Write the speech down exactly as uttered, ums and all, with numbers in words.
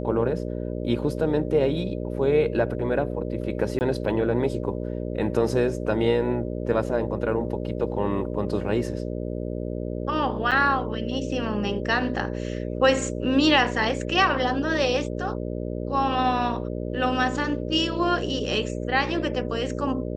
colores, y justamente ahí fue la primera fortificación española en México. Entonces también te vas a encontrar un poquito con, con tus raíces. Oh, wow, buenísimo, me encanta. Pues mira, ¿sabes qué? Hablando de esto, como lo más antiguo y extraño que te puedes com-